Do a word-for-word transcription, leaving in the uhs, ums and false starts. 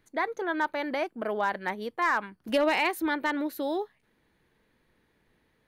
dan celana pendek berwarna hitam. G W S mantan musuh